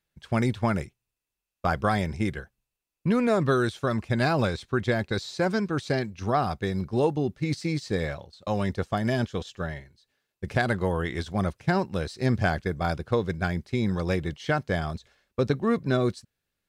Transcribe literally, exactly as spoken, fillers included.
twenty twenty by Brian Heater. New numbers from Canalys project a seven percent drop in global P C sales owing to financial strains. The category is one of countless impacted by the COVID nineteen related shutdowns, but the group notes